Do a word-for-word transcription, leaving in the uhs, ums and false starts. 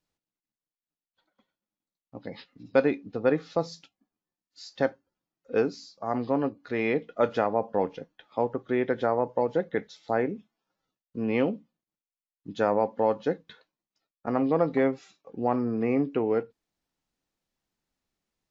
Okay, very the very first step is I'm gonna create a Java project. How to create a Java project? It's file, new, Java project, and I'm gonna give one name to it.